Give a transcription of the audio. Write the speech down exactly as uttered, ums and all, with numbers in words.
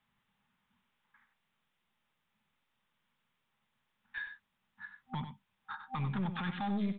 あ、あのでも体操に